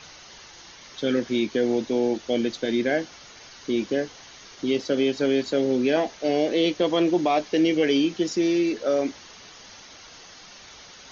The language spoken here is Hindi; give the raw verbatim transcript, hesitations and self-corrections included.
चलो ठीक है, वो तो कॉलेज कर ही रहा है। ठीक है, ये सब ये सब ये सब हो गया। अ, एक अपन को बात करनी पड़ेगी किसी